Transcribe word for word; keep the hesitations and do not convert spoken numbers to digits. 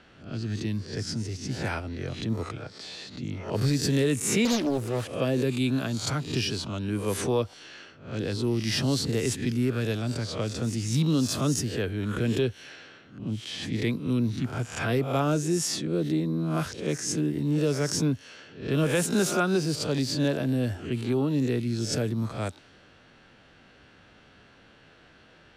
Also mit den sechsundsechzig Jahren, die er auf dem Buckel hat. Die oppositionelle C D U wirft Weil dagegen ein taktisches Manöver vor, weil er so die Chancen der S P D bei der Landtagswahl zweitausendsiebenundzwanzig erhöhen könnte. Und wie denkt nun die Parteibasis über den Machtwechsel in Niedersachsen? Der Nordwesten des Landes ist traditionell eine Region, in der die Sozialdemokraten